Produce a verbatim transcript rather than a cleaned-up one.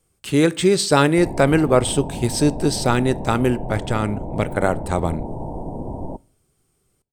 کھیل چھِ سانہِ تامِل ورثُک حصہٕ تہٕ سانہِ تامِل پہچان برقرار تھاوان۔